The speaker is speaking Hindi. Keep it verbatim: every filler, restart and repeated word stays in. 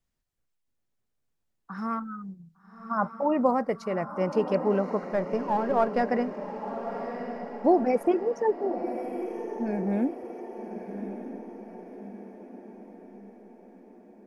हाँ हाँ, फूल बहुत अच्छे लगते हैं, ठीक है फूलों को करते हैं, और और क्या करें? वो वैसे ही नहीं चलते? हम्म हम्म।